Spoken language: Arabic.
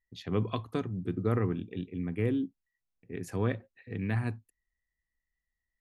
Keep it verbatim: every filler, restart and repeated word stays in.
شباب اكتر بتجرب ال- ال- المجال، آه، سواء انها